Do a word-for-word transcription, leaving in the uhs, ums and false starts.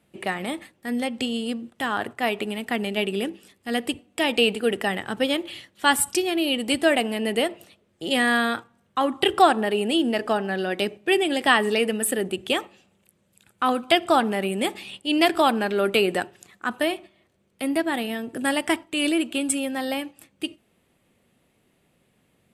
ാണ് നല്ല ഡീപ്പ് ഡാർക്കായിട്ട് ഇങ്ങനെ കണ്ണിൻ്റെ അടിയിൽ നല്ല തിക്കായിട്ട് എഴുതി കൊടുക്കുകയാണ്. അപ്പോൾ ഞാൻ ഫസ്റ്റ് ഞാൻ എഴുതി തുടങ്ങുന്നത് ഔട്ടർ കോർണറിൽ നിന്ന് ഇന്നർ കോർണറിലോട്ട്. എപ്പോഴും നിങ്ങൾ കാജൽ എഴുതുമ്പോൾ ശ്രദ്ധിക്കുക, ഔട്ടർ കോർണറിൽ നിന്ന് ഇന്നർ കോർണറിലോട്ട് എഴുതാം. അപ്പോൾ എന്താ പറയുക, നല്ല കട്ടിയിലിരിക്കുകയും ചെയ്യും, നല്ല തിക്ക്